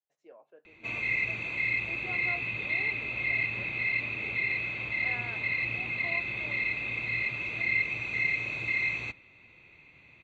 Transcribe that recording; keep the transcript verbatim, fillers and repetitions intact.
Ja, för att det är hur gammalt är det?